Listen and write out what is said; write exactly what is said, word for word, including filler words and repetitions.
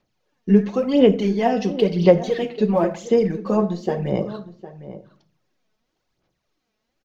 Le premier étayage auquel il a directement accès est le corps de sa mère.